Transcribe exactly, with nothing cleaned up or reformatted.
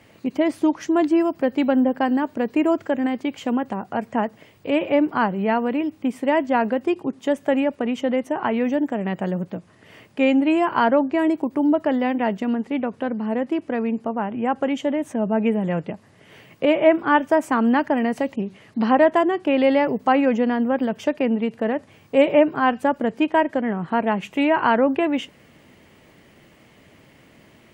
इथे सूक्ष्मजीव प्रतिबंधकांना प्रतिरोध करण्याची क्षमता अर्थात ए एम आर यावरील तिसऱ्या जागतिक उच्चस्तरीय परिषदेचं आयोजन करण्यात आलं होतं। केंद्रीय आरोग्य आणि कुटुंब कल्याण राज्यमंत्री डॉक्टर भारती प्रवीण पवार या परिषदेत सहभागी झाल्या होत्या। ए एम आरचा सामना करण्यासाठी भारताने केलेल्या उपाययोजनांवर लक्ष केंद्रित करत ए एम आरचा प्रतिकार करणं हा राष्ट्रीय आरोग्य विषय